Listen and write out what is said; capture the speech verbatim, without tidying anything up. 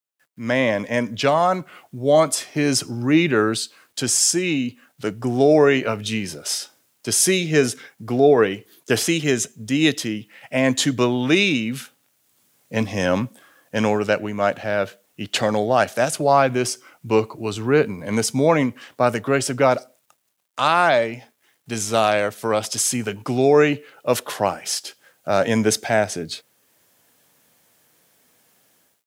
man. And John wants his readers to see the glory of Jesus, to see his glory, to see his deity, and to believe in him in order that we might have eternal life. That's why this book was written. And this morning, by the grace of God, I desire for us to see the glory of Christ uh, in this passage.